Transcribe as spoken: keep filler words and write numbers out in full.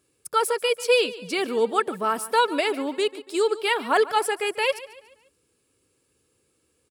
कऽ सकैत छी जे रोबोट वास्तवमे रूबिक क्यूबकेँ हल कऽ सकैत अछि?